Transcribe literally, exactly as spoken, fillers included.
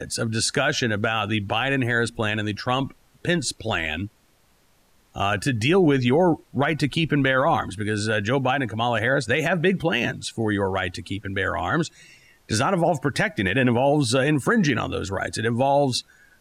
of discussion about the Biden-Harris plan and the Trump-Pence plan uh, to deal with your right to keep and bear arms, because uh, Joe Biden and Kamala Harris, they have big plans for your right to keep and bear arms. It does not involve protecting it. It involves uh, infringing on those rights. It involves